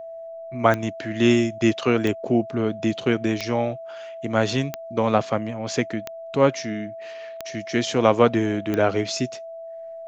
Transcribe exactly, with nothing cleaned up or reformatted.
manipuler, détruire les couples, détruire des gens. Imagine, dans la famille, on sait que toi, tu, tu, tu es sur la voie de, de la réussite.